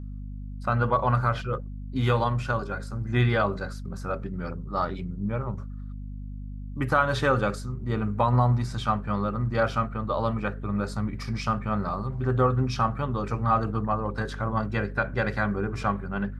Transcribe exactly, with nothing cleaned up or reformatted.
Sen de ba- ona karşı iyi olan bir şey alacaksın. Lilia alacaksın mesela, bilmiyorum. Daha iyi mi bilmiyorum ama. Bir tane şey alacaksın. Diyelim banlandıysa şampiyonların. Diğer şampiyonu da alamayacak durumdaysan bir üçüncü şampiyon lazım. Bir de dördüncü şampiyon da çok nadir durumlarda ortaya çıkarman gereken, gereken böyle bir şampiyon. Hani